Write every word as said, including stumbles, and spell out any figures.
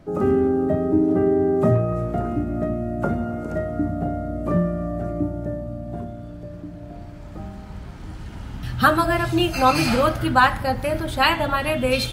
हम अगर अपनी इकोनॉमिक ग्रोथ की बात करते हैं तो शायद हमारे देश